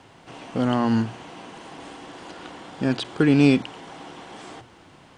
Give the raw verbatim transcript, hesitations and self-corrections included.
But um, yeah, it's pretty neat.